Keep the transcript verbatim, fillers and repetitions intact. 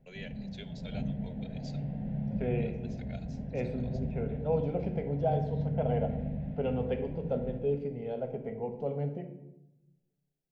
por viernes, estuvimos hablando un poco de eso, de dónde Sí, sacás esas eso es muy cosas. chévere. No, yo lo que tengo ya es otra carrera, pero no tengo totalmente definida la que tengo actualmente.